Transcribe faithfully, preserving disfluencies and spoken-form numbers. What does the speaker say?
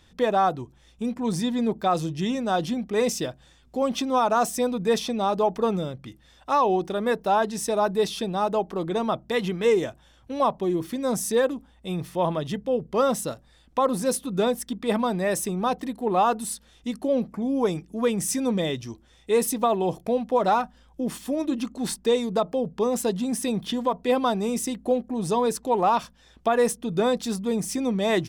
esperado, inclusive no caso de inadimplência, continuará sendo destinado ao Pronampe. A outra metade será destinada ao programa Pé de Meia, um apoio financeiro em forma de poupança para os estudantes que permanecem matriculados e concluem o ensino médio. Esse valor comporá o Fundo de Custeio da Poupança de Incentivo à Permanência e Conclusão Escolar para estudantes do ensino médio,